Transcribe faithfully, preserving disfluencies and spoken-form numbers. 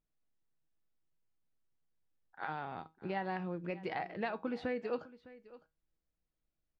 اه يا لهوي بجد، آه، لا كل شويه دي اخت.